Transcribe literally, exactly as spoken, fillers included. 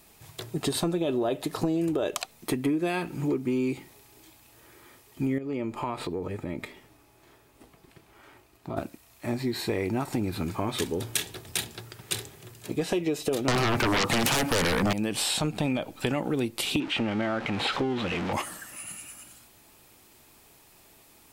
which is something I'd like to clean, but to do that would be nearly impossible, I think. But as you say, nothing is impossible. I guess I just don't know how to work on a typewriter. I mean, it's something that they don't really teach in American schools anymore.